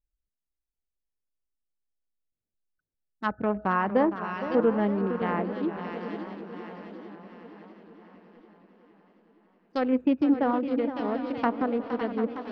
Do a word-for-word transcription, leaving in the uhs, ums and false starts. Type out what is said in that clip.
Aprovada por unanimidade. Solicito, então, ao diretor que faça a leitura do